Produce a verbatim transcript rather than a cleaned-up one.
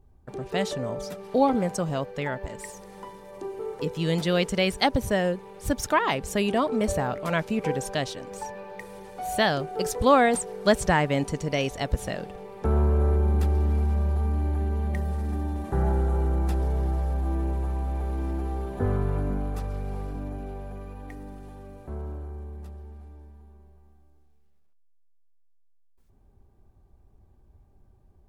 professionals or mental health therapists. If you enjoyed today's episode, subscribe so you don't miss out on our future discussions. So, explorers, let's dive into today's episode.